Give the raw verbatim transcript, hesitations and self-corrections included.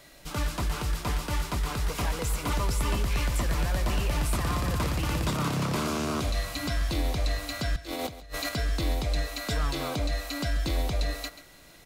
If I listen closely to the melody and sound of the beating drum. Drum.